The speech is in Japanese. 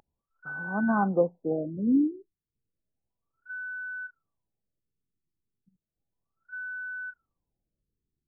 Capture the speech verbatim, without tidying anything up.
そうなんですよね。